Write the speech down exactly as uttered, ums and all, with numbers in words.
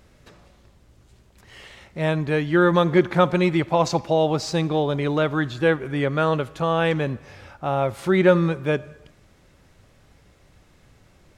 And uh, you're among good company. The Apostle Paul was single, and he leveraged every, the amount of time and uh, freedom that